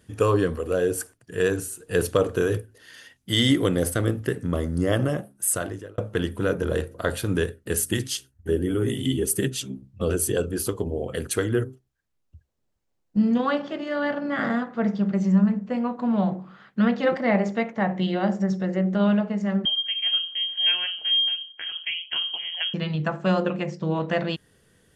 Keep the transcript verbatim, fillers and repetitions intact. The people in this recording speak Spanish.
Y todo bien, ¿verdad? Es, es, es parte de... Y honestamente, mañana sale ya la película de live action de Stitch, de Lilo y Stitch. No sé si has visto como el trailer. No he querido ver nada porque precisamente tengo como, no me quiero crear expectativas después de todo lo que se han... Sirenita fue otro que estuvo terrible.